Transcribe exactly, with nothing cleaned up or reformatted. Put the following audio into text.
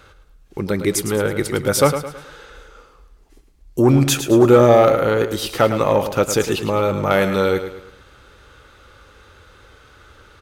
und dann geht es mir, geht's mir besser. Und oder äh, ich kann auch tatsächlich mal meine